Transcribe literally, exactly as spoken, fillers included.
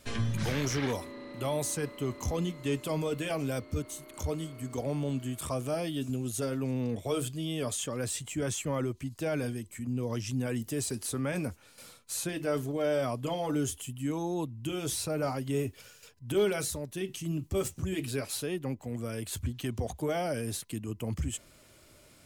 Bonjour. Dans cette chronique des temps modernes, la petite chronique du grand monde du travail, nous allons revenir sur la situation à l'hôpital avec une originalité cette semaine. C'est d'avoir dans le studio deux salariés de la santé qui ne peuvent plus exercer. Donc on va expliquer pourquoi, et ce qui est d'autant plus